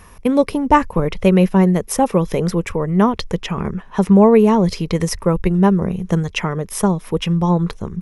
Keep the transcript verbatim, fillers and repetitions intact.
In looking backward, they may find that several things which were not the charm have more reality to this groping memory than the charm itself which embalmed them.